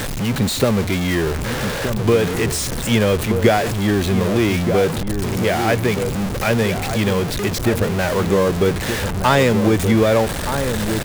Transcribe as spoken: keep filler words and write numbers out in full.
you can stomach a year. But it's, you know, if you've got years in the league. But yeah, I think I think you know it's it's different in that regard. But I am with you. I don't. I am with.